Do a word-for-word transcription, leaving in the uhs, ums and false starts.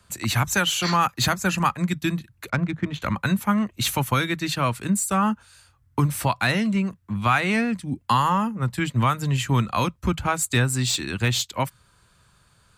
Ich habe es ja schon mal, ich habe es ja schon mal angedünnt, angekündigt am Anfang. Ich verfolge dich ja auf Insta und vor allen Dingen, weil du A, natürlich einen wahnsinnig hohen Output hast, der sich recht oft